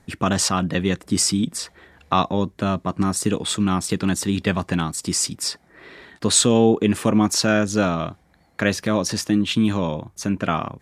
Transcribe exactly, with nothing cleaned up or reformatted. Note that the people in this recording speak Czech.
padesát devět tisíc a od patnácti do osmnácti je to necelých devatenáct tisíc. To jsou informace z Krajského asistenčního centra